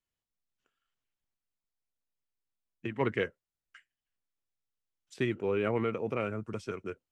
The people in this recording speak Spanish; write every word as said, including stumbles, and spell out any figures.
¿Y por qué? Sí, podría volver otra vez al presente.